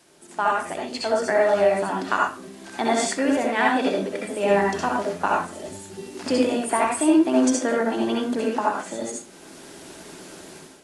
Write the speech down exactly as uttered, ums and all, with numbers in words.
This box that you chose earlier is on top, and the screws are now hidden because they are on top of the boxes. Do the exact same thing to the remaining three boxes.